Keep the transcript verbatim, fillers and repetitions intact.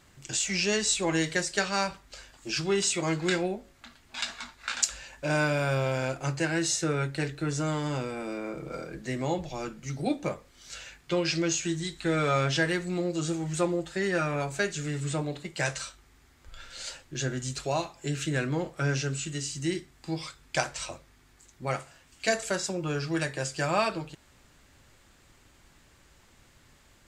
sujet sur les Cascara joués sur un Guero euh, intéresse quelques-uns euh, des membres du groupe. Donc je me suis dit que j'allais vous, vous en montrer, euh, en fait je vais vous en montrer quatre. J'avais dit trois et finalement euh, je me suis décidé pour quatre. Voilà, quatre façons de jouer la Cascara. Donc